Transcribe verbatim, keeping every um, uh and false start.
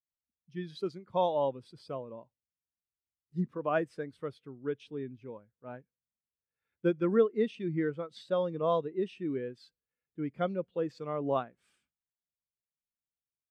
Jesus doesn't call all of us to sell it all. He provides things for us to richly enjoy, right? The, the real issue here is not selling it all. The issue is, do we come to a place in our life